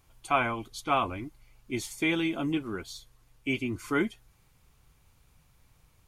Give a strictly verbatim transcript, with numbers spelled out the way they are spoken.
tailed starling is fairly omnivorous, eating fruit.